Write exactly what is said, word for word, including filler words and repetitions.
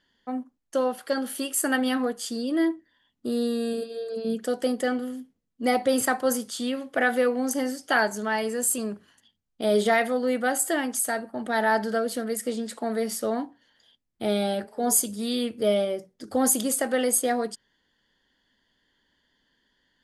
Tô ficando fixa na minha rotina e tô tentando, né, pensar positivo para ver alguns resultados, mas assim, é, já evolui bastante, sabe? Comparado da última vez que a gente conversou, é, consegui, é, consegui estabelecer a rotina.